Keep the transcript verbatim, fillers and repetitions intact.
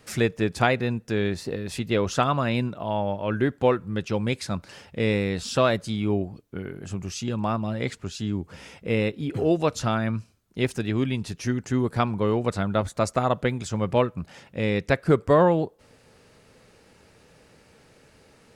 flette tight end uh, C J Uzomah ind og, og løbe bolden med Joe Mixon, uh, så er de jo, uh, som du siger, meget, meget eksplosive. Uh, I overtime, efter de udlignet til tyve tyve, og kampen går i overtime, der, der starter Bengals med bolden. Uh, der kører Burrow